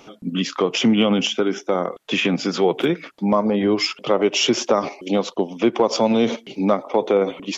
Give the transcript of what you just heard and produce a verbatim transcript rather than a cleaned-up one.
blisko trzy miliony czterysta tysięcy złotych. Mamy już prawie trzysta wniosków wypłaconych na kwotę blisko